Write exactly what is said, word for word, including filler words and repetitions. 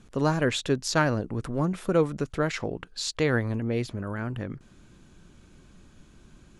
The latter stood silent, with one foot over the threshold, staring in amazement around him.